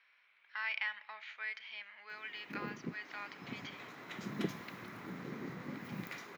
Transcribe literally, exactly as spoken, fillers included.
I am afraid him will leave us without meeting.